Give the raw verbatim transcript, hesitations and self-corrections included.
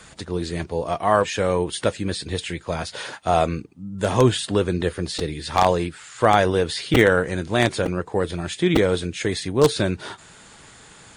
example, uh, our show, Stuff You Missed in History Class, um, the hosts live in different cities. Holly Fry lives here in Atlanta and records in our studios, and Tracy Wilson